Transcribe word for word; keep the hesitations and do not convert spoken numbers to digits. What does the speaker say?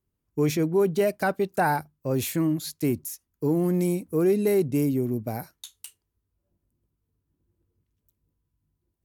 Òṣogbo jẹ́ kápítà Ọ̀ṣun State, òun ni orílẹ̀-èdè Yorùbá.